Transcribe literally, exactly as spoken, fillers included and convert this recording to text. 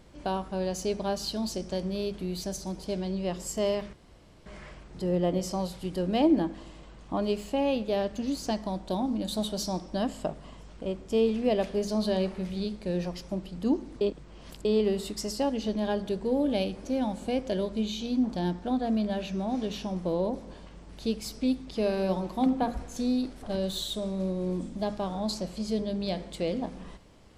Par la célébration cette année du cinq centième anniversaire de la naissance du domaine. En effet, il y a tout juste cinquante ans, mille neuf cent soixante-neuf, était élu à la présidence de la République Georges Pompidou. Et, et le successeur du général de Gaulle a été en fait à l'origine d'un plan d'aménagement de Chambord qui explique euh, en grande partie euh, son apparence, sa physionomie actuelle.